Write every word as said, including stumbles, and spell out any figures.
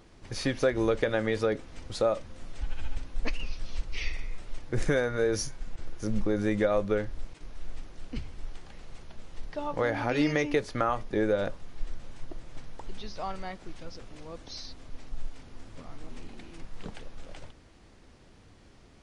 The sheep's like looking at me, he's like, what's up? And then there's this glizzy gobbler. Gobbler. Wait, how do you make its mouth do that? It just automatically does it. Whoops.